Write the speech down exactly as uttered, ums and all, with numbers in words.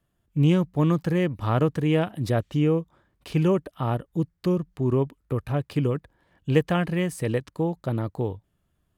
ᱱᱤᱭᱟᱹ ᱯᱚᱱᱚᱛ ᱨᱮ ᱵᱷᱟᱨᱚᱛ ᱨᱮᱭᱟᱜ ᱡᱟᱹᱛᱤᱭᱟᱹᱨᱤ ᱠᱷᱮᱞᱚᱸᱰ ᱟᱨ ᱩᱛᱛᱚᱨᱼᱯᱩᱨᱩᱵ ᱴᱚᱴᱷᱟ ᱠᱷᱮᱞᱚᱸᱰ ᱞᱮᱛᱟᱲ ᱨᱮ ᱥᱮᱞᱮᱫ ᱠᱚ ᱠᱟᱱᱟ ᱠᱚ ᱾